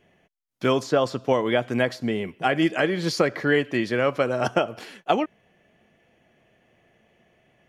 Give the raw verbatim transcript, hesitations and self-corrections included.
Build, sell, support. We got the next meme. I need I need to just like create these, you know, but uh, I want